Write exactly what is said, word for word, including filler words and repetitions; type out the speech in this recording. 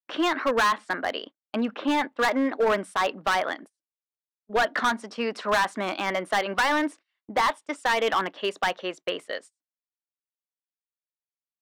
can't harass somebody, and you can't threaten or incite violence. What constitutes harassment and inciting violence? That's decided on a case-by-case basis.